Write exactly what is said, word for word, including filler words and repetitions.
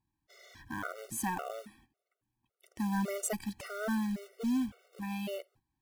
Um, so the romance that could come, yeah, right?